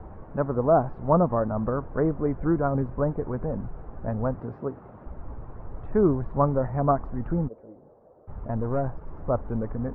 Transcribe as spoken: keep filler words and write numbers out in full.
Nevertheless, one of our number bravely threw down his blanket within and went to sleep. Two swung their hammocks between the trees, and the rest slept in the canoe.